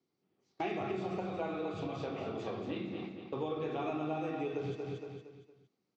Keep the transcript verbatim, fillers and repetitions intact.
कहीं भट्टी संस्था को कारणले गर्दा समस्या भएको छ भने तपाईँहरूले जाँदा नजाँदै